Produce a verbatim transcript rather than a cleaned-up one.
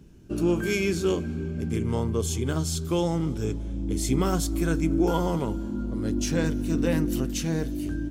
Il tuo viso ed il mondo si nasconde e si maschera di buono, come cerchio dentro cerchio.